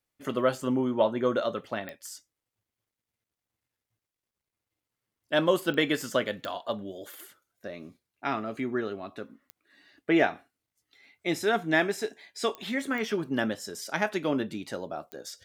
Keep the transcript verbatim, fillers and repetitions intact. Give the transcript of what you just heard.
for the rest of the movie while they go to other planets. And most of the biggest is like a dog, a wolf thing. I don't know if you really want to. But yeah. Instead of Nemesis... So here's my issue with Nemesis. I have to go into detail about this.